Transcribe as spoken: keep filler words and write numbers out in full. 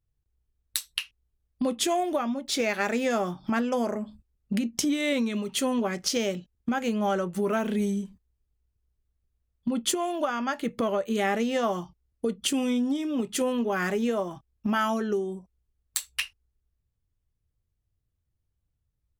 Mucungwa mucek aryo malutu gitye i nge mucungwa acel ma kingolo but ari. Mucungwa ma kipoko iye aryo ocung i nyim mucungwa aryo ma olu.